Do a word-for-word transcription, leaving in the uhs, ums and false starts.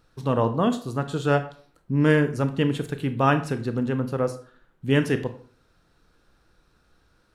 różnorodność, to znaczy, że my zamkniemy się w takiej bańce, gdzie będziemy coraz więcej pod